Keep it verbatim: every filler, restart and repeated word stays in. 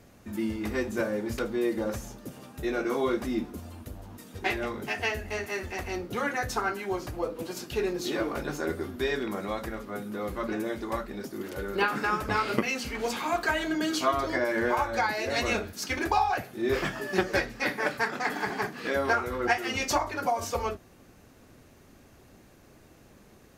The heads eye, Mister Vegas, you know, the whole team. And, you know, and, and, and, and, and during that time, you was what, just a kid in the studio? Yeah, man, just a little baby, man, walking up and down. Probably learned to walk in the studio. I don't now, know. now, now, the Main Street, was Hawkeye in the Main Street Hawkeye, too? Right, Hawkeye, yeah, and, and you're Skibbity Boy. Yeah. yeah now, man, and, and you're talking about someone